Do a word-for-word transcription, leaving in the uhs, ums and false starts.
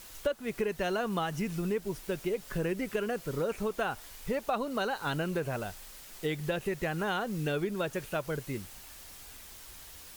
पुस्तक विक्रेत्याला माझी जुनी पुस्तके खरेदी करण्यात रस होता हे पाहून मला आनंद झाला. एकदाचे त्यांना नवीन वाचक सापडतील.